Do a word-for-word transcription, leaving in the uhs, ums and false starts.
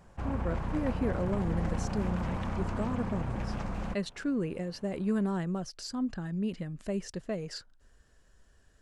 Barbara, we are here alone in the still night, with God above us, as truly as that you and I must sometime meet him face to face.